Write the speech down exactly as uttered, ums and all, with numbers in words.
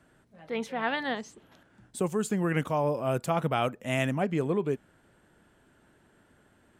Thanks for having us. So first thing we're going to call uh, talk about, and it might be a little bit